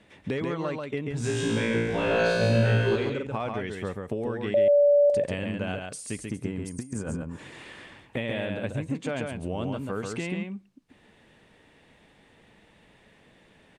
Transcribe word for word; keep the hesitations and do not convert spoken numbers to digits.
They, they were, were like in position to make the playoffs, and they played the Padres for a four-game to end that sixty-game season. And, and I think, I think the Giants, Giants won the first game. game.